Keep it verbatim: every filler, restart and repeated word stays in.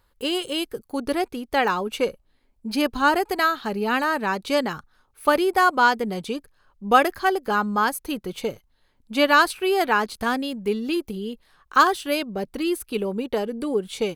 એ એક કુદરતી તળાવ છે જે ભારતના હરિયાણા રાજ્યના ફરીદાબાદ નજીક બડખલ ગામમાં સ્થિત છે, જે રાષ્ટ્રીય રાજધાની દિલ્હીથી આશરે બત્રીસ કિલોમીટર દૂર છે.